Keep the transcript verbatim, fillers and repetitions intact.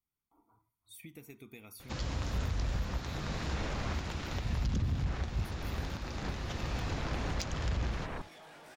Suite à cette opération,